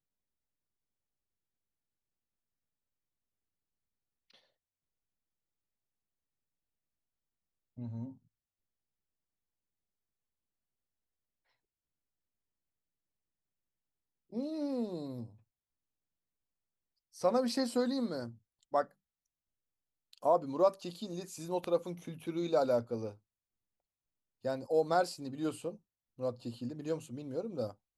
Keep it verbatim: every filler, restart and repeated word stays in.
Hı hı. Hmm. Sana bir şey söyleyeyim mi? Bak abi, Murat Kekilli sizin o tarafın kültürüyle alakalı. Yani o Mersinli biliyorsun. Murat Kekilli biliyor musun bilmiyorum da.